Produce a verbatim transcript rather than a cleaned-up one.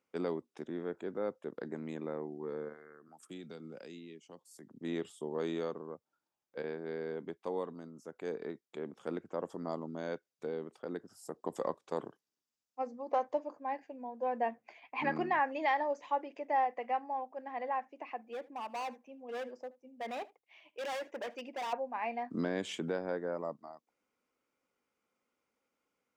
لو التريرة كده بتبقى جميلة ومفيدة لأي شخص كبير صغير. آه، بتطور من ذكائك، بتخليك تعرف المعلومات، آه، بتخليك تتثقفي أكتر. مظبوط، اتفق معاك في الموضوع ده. احنا كنا مم. عاملين انا واصحابي كده تجمع، وكنا هنلعب فيه تحديات مع بعض، تيم ولاد قصاد تيم بنات. ايه رأيك تبقى تيجي تلعبوا معانا؟ ماشي، ده هاجي ألعب معاك.